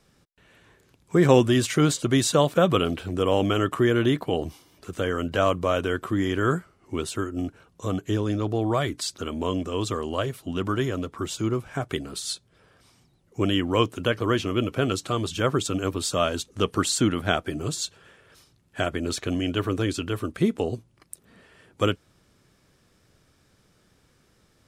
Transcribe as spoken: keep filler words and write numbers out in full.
We hold these truths to be self-evident, that all men are created equal, that they are endowed by their Creator with certain unalienable rights, that among those are life, liberty, and the pursuit of happiness. When he wrote the Declaration of Independence, Thomas Jefferson emphasized the pursuit of happiness. Happiness can mean different things to different people, but it